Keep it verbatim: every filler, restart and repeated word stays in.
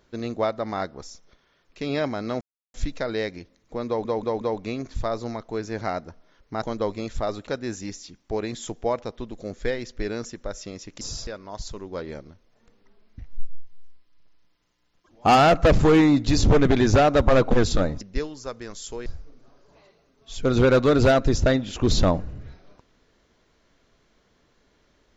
nem guarda mágoas. Quem ama não fica alegre quando alguém faz uma coisa errada, mas quando alguém faz o que desiste, porém suporta tudo com fé, esperança e paciência, que é a nossa uruguaiana. A ata foi disponibilizada para correções. Que Deus abençoe. Senhores vereadores, a ata está em discussão.